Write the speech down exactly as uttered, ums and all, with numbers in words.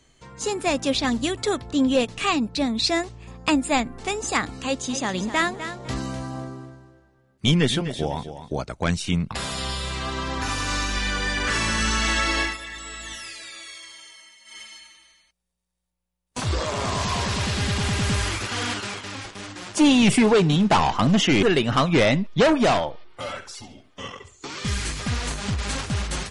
现在就上 YouTube 订阅看正声，按赞分享，开启小铃铛。您的生活，我的关心。继续为您导航的是领航员悠悠。